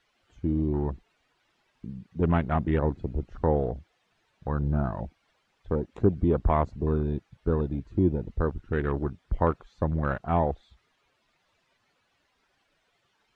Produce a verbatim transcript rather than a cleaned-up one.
to, they might not be able to patrol or know. So it could be a possibility too that the perpetrator would park somewhere else